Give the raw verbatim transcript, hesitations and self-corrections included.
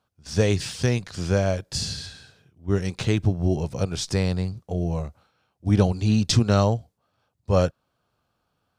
they think that we're incapable of understanding or we don't need to know. But